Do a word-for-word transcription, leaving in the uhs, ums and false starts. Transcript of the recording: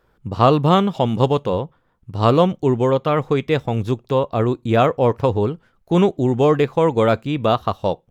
ভালভান সম্ভৱতঃ ভালম উৰ্বৰতাৰ সৈতে সংযুক্ত আৰু ইয়াৰ অৰ্থ হ'ল কোনো উৰ্বৰ দেশৰ গৰাকী বা শাসক।